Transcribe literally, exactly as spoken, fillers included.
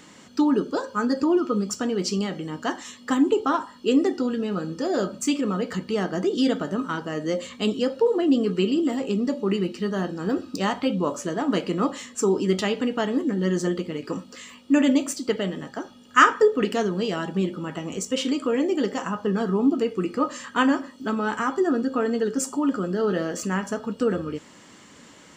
தூளுப்பு. அந்த தூளுப்பு மிக்ஸ் பண்ணி வச்சிங்க அப்படின்னாக்கா கண்டிப்பாக எந்த தூளுமே வந்து சீக்கிரமாகவே கட்டியாகாது, ஈரப்பதம் ஆகாது. அண்ட் எப்போவுமே நீங்கள் வெளியில் எந்த பொடி வைக்கிறதா இருந்தாலும் ஏர்டைட் பாக்ஸில் தான் வைக்கணும். ஸோ இதை ட்ரை பண்ணி பாருங்கள், நல்ல ரிசல்ட் கிடைக்கும். என்னோடய நெக்ஸ்ட் டிப் என்னென்னாக்கா, ஆப்பிள் பிடிக்காதவங்க யாருமே இருக்க மாட்டாங்க. எஸ்பெஷலி குழந்தைகளுக்கு ஆப்பிள்னால் ரொம்பவே பிடிக்கும். ஆனால் நம்ம ஆப்பிளை வந்து குழந்தைங்களுக்கு ஸ்கூலுக்கு வந்து ஒரு ஸ்நாக்ஸாக கொடுத்து விட முடியும்.